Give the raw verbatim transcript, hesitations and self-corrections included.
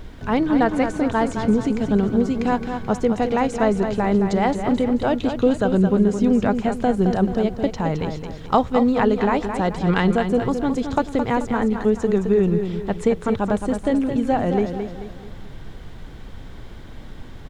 hundertsechsunddreißig Musikerinnen und Musiker aus dem vergleichsweise kleinen Jazz und dem deutlich größeren Bundesjugendorchester sind am Projekt beteiligt. Auch wenn nie alle gleichzeitig im Einsatz sind, muss man sich trotzdem erstmal an die Größe gewöhnen, erzählt Kontrabassistin Luisa Oellich.